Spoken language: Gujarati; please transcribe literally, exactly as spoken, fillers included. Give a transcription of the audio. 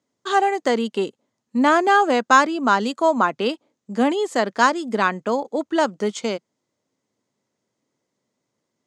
ઉદાહરણ તરીકે, નાના વેપારી માલિકો માટે ઘણી સરકારી ગ્રાન્ટો ઉપલબ્ધ છે.